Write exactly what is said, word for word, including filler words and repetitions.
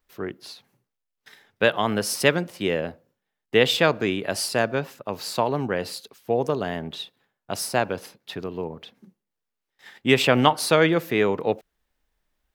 fruits. But on the seventh year there shall be a Sabbath of solemn rest for the land, a Sabbath to the Lord. You shall not sow your field or